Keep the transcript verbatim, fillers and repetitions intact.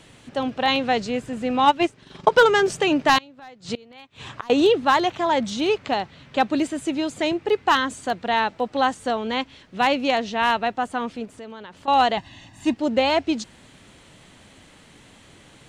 Então, para invadir esses imóveis, ou pelo menos tentar invadir, né? Aí vale aquela dica que a Polícia Civil sempre passa para a população, né? Vai viajar, vai passar um fim de semana fora, se puder pedir